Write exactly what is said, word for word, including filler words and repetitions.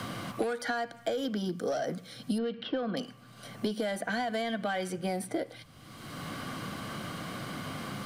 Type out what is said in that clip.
or type A B blood, you would kill me because I have antibodies against it.